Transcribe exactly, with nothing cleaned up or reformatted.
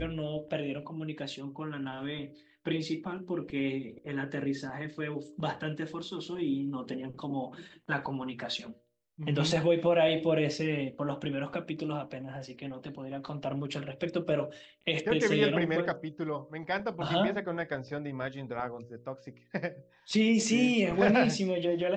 no perdieron comunicación con la nave principal porque el aterrizaje fue bastante forzoso y no tenían como la comunicación. Entonces uh-huh. voy por ahí, por ese, por los primeros capítulos apenas, así que no te podría contar mucho al respecto, pero... Este, Yo te vi el primer por... capítulo, me encanta porque Ajá. empieza con una canción de Imagine Dragons, de Toxic. Sí, sí, es buenísimo, yo, yo la